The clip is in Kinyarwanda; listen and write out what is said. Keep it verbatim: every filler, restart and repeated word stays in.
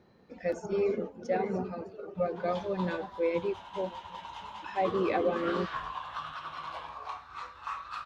kazi byamuhabagaho ntabwo yari ko hari abantu